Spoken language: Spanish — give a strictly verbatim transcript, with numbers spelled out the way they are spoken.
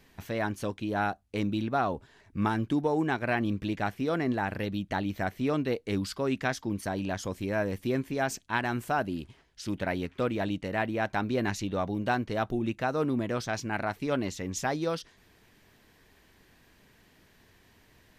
Café Antzoquia en Bilbao. Mantuvo una gran implicación en la revitalización de Eusko Ikaskuntza y la Sociedad de Ciencias Aranzadi. Su trayectoria literaria también ha sido abundante. Ha publicado numerosas narraciones, ensayos